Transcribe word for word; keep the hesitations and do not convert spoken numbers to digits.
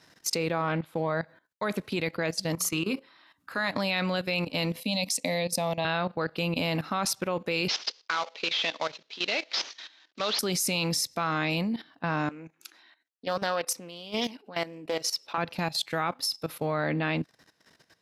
stayed on for orthopedic residency. Currently, I'm living in Phoenix, Arizona, working in hospital-based outpatient orthopedics, mostly seeing spine. Um, you'll know it's me when this podcast drops before nine